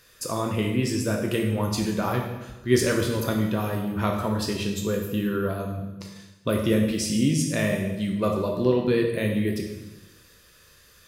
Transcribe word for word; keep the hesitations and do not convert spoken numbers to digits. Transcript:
on Hades is that the game wants you to die, because every single time you die, you have conversations with your um, like the N P Cs, and you level up a little bit, and you get to